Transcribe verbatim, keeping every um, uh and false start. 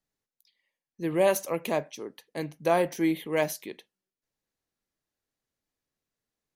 The rest are captured and Dietrich rescued.